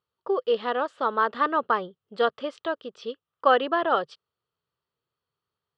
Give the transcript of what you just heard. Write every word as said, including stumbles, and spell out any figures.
କୁ ଏହାର ସମାଧାନ ପାଇଁ ଯଥେଷ୍ଟ କିଛି କରିବାର ଅଛି।